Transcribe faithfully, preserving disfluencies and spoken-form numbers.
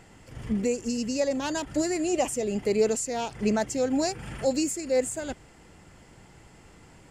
de, y vía alemana pueden ir hacia el interior, o sea, Limache-Olmué o viceversa.